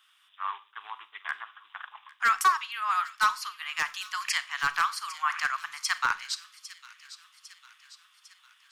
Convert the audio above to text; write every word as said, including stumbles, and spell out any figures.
ကျွန်တော်တို့ဒီဘက်ကလမ်းထူတာပါအဲ့တော့စပြီးတော့တောင်းဆိုကြတဲ့ကဒီသုံးချက်ဖက်လားတောင်းဆိုတော့ကကြတော့ဘယ်နှချက်ပါလဲ